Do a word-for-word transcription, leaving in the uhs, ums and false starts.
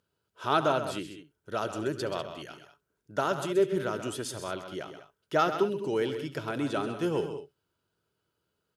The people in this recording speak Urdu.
ہاں داد جی، راجو نے جواب دیا۔ داد جی نے پھر راجو سے سوال کیا، کیا تم کوئل کی کہانی جانتے ہو؟